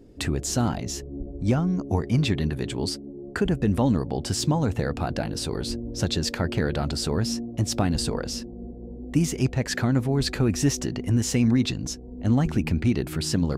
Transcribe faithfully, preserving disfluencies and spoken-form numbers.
to its size, young or injured individuals could have been vulnerable to smaller theropod dinosaurs such as Carcharodontosaurus and Spinosaurus. These apex carnivores coexisted in the same regions and likely competed for similar